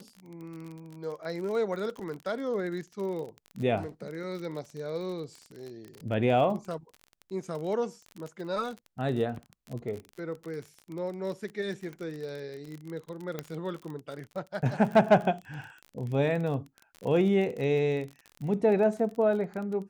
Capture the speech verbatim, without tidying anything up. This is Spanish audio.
No, ahí me voy a guardar el comentario. He visto yeah. comentarios demasiados eh, variados, insab insaboros, más que nada. Ah, ya, yeah. ok. Pero pues no, no sé qué decirte y, eh, y mejor me reservo el comentario. Bueno, oye, eh, muchas gracias pues Alejandro